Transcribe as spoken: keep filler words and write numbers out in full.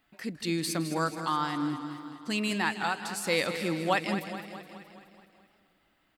could do some work on cleaning that up to say, okay, what in